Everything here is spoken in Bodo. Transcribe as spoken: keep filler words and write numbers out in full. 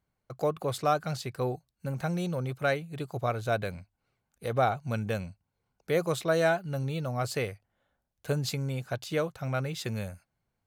कट-गस्ला गांसेखौ नोंथांनि न'निफ्राय रिकभार जादों एबा मोनदों, बे गस्लाया नोंनि नङासे? धोनसिंनि खाथियाव थांनानै सोङो।